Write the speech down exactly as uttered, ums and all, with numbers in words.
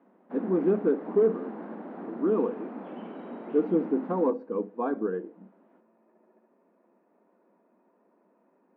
It was if it quivered. Really. This was the telescope vibrating.